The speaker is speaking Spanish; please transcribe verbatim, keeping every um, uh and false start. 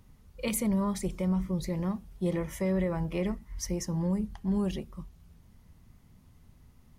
Ese nuevo sistema funcionó y el orfebre banquero se hizo muy, muy rico.